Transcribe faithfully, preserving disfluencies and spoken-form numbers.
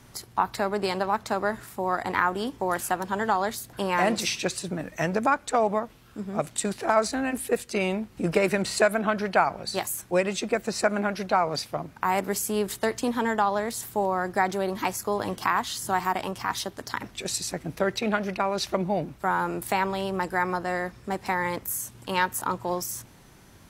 October, the end of October, for an Audi for seven hundred dollars. And, and just a minute, end of October mm-hmm. of two thousand fifteen, you gave him seven hundred dollars. Yes. Where did you get the seven hundred dollars from? I had received thirteen hundred dollars for graduating high school in cash, so I had it in cash at the time. Just a second, thirteen hundred dollars from whom? From family, my grandmother, my parents, aunts, uncles.